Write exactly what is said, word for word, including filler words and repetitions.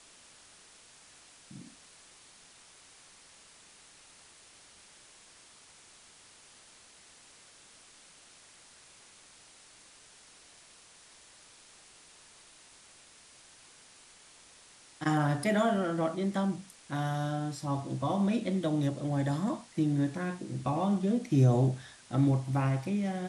À, cái đó Rọt yên tâm. À, Sò cũng có mấy anh đồng nghiệp ở ngoài đó thì người ta cũng có giới thiệu à, một vài cái